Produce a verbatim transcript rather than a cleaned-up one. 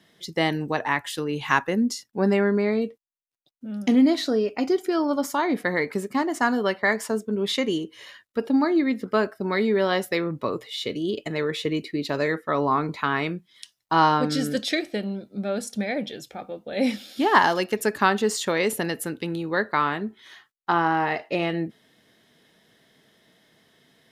than what actually happened when they were married. Mm. And initially, I did feel a little sorry for her because it kind of sounded like her ex-husband was shitty. But the more you read the book, the more you realize they were both shitty and they were shitty to each other for a long time. Um, Which is the truth in most marriages, probably. Yeah, like it's a conscious choice and it's something you work on. Uh, and